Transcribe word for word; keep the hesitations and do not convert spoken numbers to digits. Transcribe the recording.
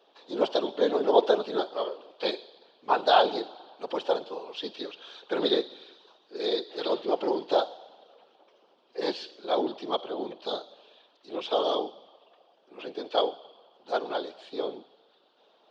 y no está en un pleno y no vota, no tiene nada. No, usted manda a alguien, no puede estar en todos los sitios. Pero mire, eh, es la última pregunta, es la última pregunta y nos ha dado, nos ha intentado dar una lección